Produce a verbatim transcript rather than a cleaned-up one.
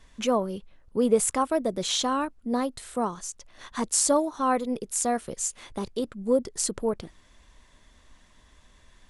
Joy, we discovered that the sharp night frost had so hardened its surface that it would support it.